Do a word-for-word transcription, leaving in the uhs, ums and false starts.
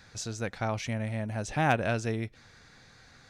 that Kyle Shanahan has had as a